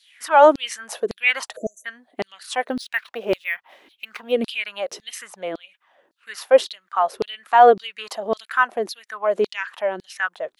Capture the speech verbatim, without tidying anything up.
These were all reasons for the greatest caution and most circumspect behaviour in communicating it to Missus Maylie, whose first impulse would infallibly be to hold a conference with the worthy doctor on the subject.